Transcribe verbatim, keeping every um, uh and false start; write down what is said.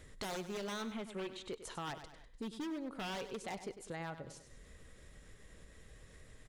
Day, the alarm has reached its height. The hue and cry is at its loudest.